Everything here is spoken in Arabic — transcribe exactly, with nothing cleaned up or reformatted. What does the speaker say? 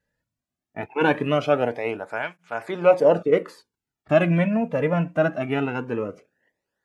اعتبرها كأنها شجرة عيلة، فاهم؟ ففي دلوقتي ار تي اكس خارج منه تقريبا تلات اجيال لغايه دلوقتي.